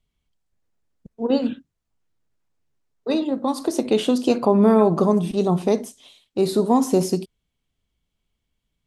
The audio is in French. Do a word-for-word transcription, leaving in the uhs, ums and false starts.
Oui, oui, je pense que c'est quelque chose qui est commun aux grandes villes en fait. Et souvent, c'est ce